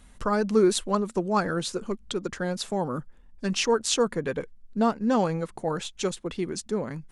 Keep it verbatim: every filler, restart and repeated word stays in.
pried loose one of the wires that hooked to the transformer, and short-circuited it, not knowing, of course, just what he was doing.